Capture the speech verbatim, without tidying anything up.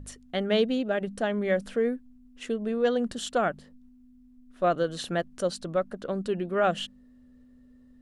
and maybe by the time we are through, she'll be willing to start. Father De Smet tossed the bucket onto the grass.